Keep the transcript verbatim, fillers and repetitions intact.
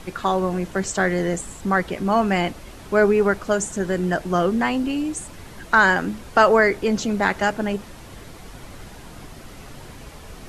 recall when we first started this market moment where we were close to the low nineties, um, but we're inching back up, and I